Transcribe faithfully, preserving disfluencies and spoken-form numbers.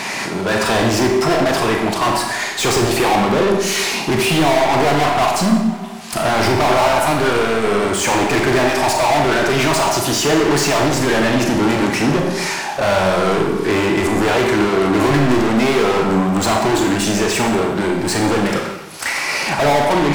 euh, va être réalisé pour mettre des contraintes sur ces différents modèles. Et puis en, en dernière partie, euh, je vous parlerai à la fin de, euh, sur les quelques derniers transparents de l'intelligence artificielle au service de l'analyse des données d'Euclide. Euh, et, et vous verrez que le, le volume des données euh, nous, nous impose l'utilisation de, de, de ces nouvelles méthodes. Alors en premier